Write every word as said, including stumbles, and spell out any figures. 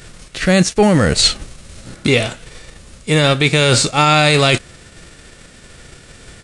Transformers. Yeah. You know, because I like